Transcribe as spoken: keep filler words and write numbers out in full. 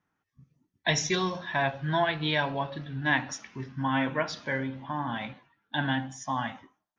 I still have no idea what to do next with my Raspberry Pi, Emmett sighed.